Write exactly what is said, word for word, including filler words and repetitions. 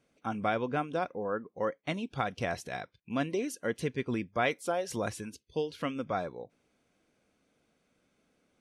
on Bible Gum dot org or any podcast app. Mondays are typically bite-sized lessons pulled from the Bible.